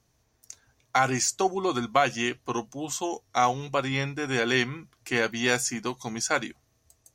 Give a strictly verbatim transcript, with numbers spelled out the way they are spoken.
Aristóbulo del Valle propuso a un pariente de Alem que había sido comisario.